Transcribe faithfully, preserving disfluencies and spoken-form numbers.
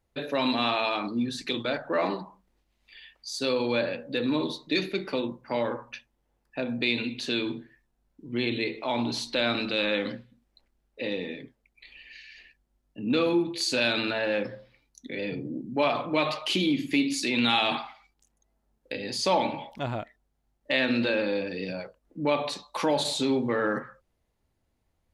From a musical background, so uh, the most difficult part have been to really understand uh, uh, notes and uh, uh, what what key fits in a, a song, uh-huh. and uh, yeah, what crossover